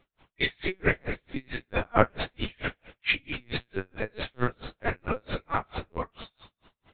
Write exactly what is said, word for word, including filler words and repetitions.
It's directly to the heart if she is the best first and not afterwards.